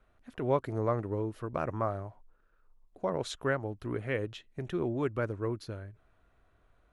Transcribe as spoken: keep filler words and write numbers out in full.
After walking along the road for about a mile, Quarles scrambled through a hedge into a wood by the roadside.